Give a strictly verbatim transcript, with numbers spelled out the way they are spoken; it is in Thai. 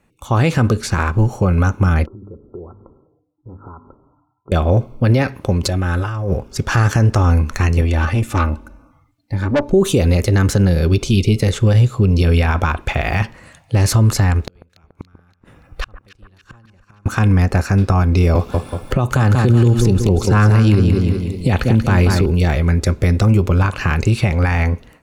ขอให้คำปรึกษาผู้คนมากมายที่เจ็บปวดนะครับเดี๋ยววันนี้ผมจะมาเล่าสิบห้าขั้นตอนการเยียวยาให้ฟังนะครับว่าผู้เขียนเนี่ยจะนำเสนอวิธีที่จะช่วยให้คุณเยียวยาบาดแผลและซ่อมแซมตัวเองกลับมาทำไปทีละขั้นอย่าข้ามขั้นแม้แต่ขั้นตอนเดียวเพราะการขึ้นรูปสิ่งปลูกสร้างให้ยืนหยัดขึ้นไปสูงใหญ่มันจำเป็นต้องอยู่บนรากฐานที่แข็งแรง